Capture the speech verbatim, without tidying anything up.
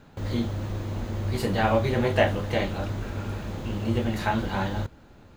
พี่พี่สัญญาว่าพี่จะไม่แตะรถแกครับนี่จะเป็นครั้งสุดท้ายแล้ว